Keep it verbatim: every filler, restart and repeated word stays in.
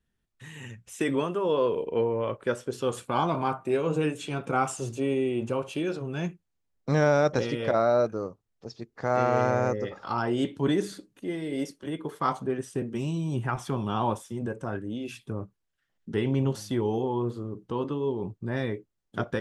Segundo o, o que as pessoas falam, Mateus ele tinha traços de, de autismo, né? Ah, tá É, explicado. Tá explicado. é, aí por isso que explica o fato dele ser bem racional, assim, detalhista, bem minucioso, todo, né? Até